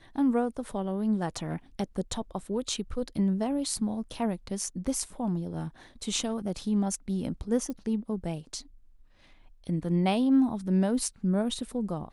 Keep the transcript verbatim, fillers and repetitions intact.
and wrote the following letter, at the top of which he put in very small characters this formula to show that he must be implicitly obeyed. In the name of the most merciful God.